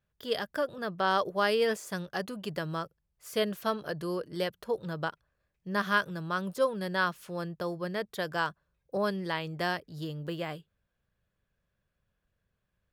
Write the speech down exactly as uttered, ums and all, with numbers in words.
ꯀꯤ ꯑꯀꯛꯅꯕ ꯋꯥꯌꯦꯜꯁꯪ ꯑꯗꯨꯒꯤꯗꯃꯛ ꯁꯦꯟꯐꯝ ꯑꯗꯨ ꯂꯦꯞꯊꯣꯛꯅꯕ ꯅꯍꯥꯛꯅ ꯃꯥꯡꯖꯧꯅꯅ ꯐꯣꯟ ꯇꯧꯕ ꯅꯠꯇ꯭ꯔꯒ ꯑꯣꯟꯂꯥꯏꯟꯗ ꯌꯦꯡꯕ ꯌꯥꯏ꯫